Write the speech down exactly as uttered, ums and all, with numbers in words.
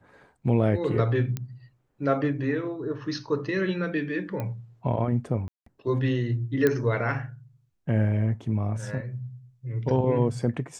Pô, na, moleque. B... na B B eu, eu fui escoteiro ali na B B, pô. Ó, então. Clube Ilhas do Guará. É, que massa. É, muito Pô, bom. sempre quis